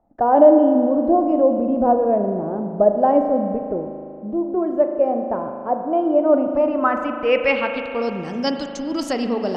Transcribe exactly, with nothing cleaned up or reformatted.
ಕಾರಲ್ಲಿ ಮುರಿದೋಗಿರೋ ಬಿಡಿ ಭಾಗಗಳನ್ನು ಬದಲಾಯಿಸೋದು ಬಿಟ್ಟು ದುಡ್ಡು ಉಳ್ಸಕ್ಕೆ ಅಂತ ಅದನ್ನೇ ಏನೋ ರಿಪೇರಿ ಮಾಡಿಸಿ ತೇಪೆ ಹಾಕಿಟ್ಕೊಳ್ಳೋದು ನನಗಂತೂ ಚೂರು ಸರಿ ಹೋಗಲ್ಲ.